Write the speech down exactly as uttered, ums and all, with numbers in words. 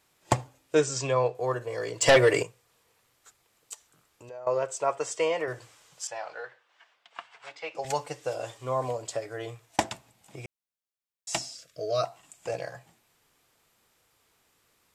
This is no ordinary integrity. No, that's not the standard sounder. If we take a look at the normal integrity, you get it's a lot thinner.